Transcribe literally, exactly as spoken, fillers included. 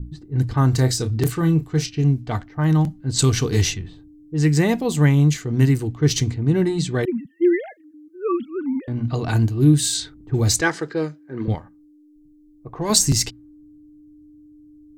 in the context of differing Christian doctrinal and social issues. His examples range from medieval Christian communities writing in Al-Andalus to West Africa and more. Across these